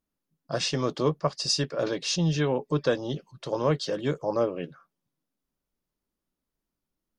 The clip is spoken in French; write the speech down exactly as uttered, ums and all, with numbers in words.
Hashimoto participe avec Shinjiro Otani au tournoi qui a lieu en avril.